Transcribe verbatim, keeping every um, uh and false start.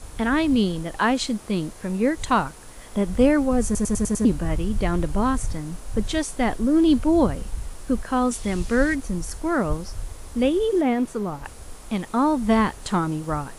And I mean that I should think from your talk that there wasn't anybody down to Boston but just that loony boy who calls them birds and squirrels Lady Lancelot, and all that Tommy rot.